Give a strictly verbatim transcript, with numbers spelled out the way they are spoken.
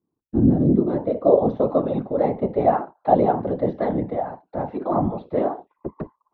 Aldamendu bateko osoko bilkura etetea, kalean protesta egitea, trafikoa moztea.